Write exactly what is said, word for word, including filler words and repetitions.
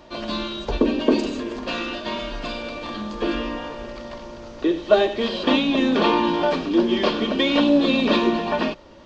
If I could be you, then you could be me.